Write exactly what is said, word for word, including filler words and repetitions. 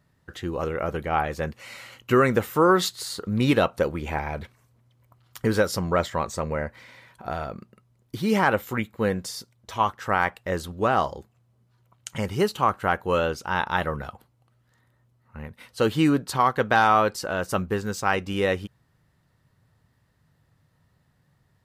to other other guys. And during the first meetup that we had, it was at some restaurant somewhere, um, he had a frequent talk track as well. And his talk track was, I, I don't know. Right? So he would talk about uh, some business idea. He